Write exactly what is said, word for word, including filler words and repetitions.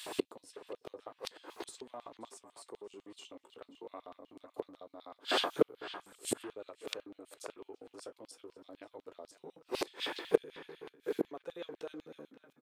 i konserwatora usuwa masę woskowo-żywiczną, która była nakładana wiele lat temu w celu zakonserwowania obrazu. Materiał ten